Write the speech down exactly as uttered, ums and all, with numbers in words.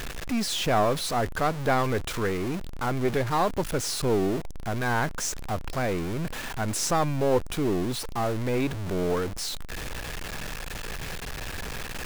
These shelves are cut down a tree, and with the help of a saw, an axe, a plane, and some more tools are made boards.